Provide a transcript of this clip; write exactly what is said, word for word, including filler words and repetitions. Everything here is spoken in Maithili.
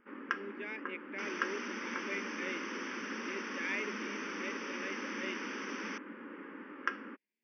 पूजा एकटा लोक पाबनि अछि जे चारि दिन धरि चलैत अछि।